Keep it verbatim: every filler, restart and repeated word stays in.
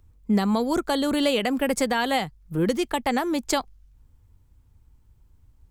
நம்ம ஊர் கல்லூரில இடம் கிடைச்சதால விடுதி கட்டணம் மிச்சம்.